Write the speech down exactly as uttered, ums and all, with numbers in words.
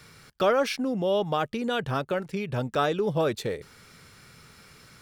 કળશનું મોં માટીના ઢાંકણથી ઢંકાયેલું હોય છે.